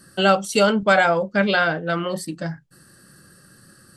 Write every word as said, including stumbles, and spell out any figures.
la opción para buscar la, la música.